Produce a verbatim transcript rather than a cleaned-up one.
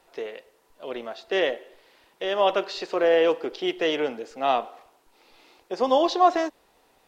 ておりまして、えーまあ、私それよく聞いているんですが、その大島先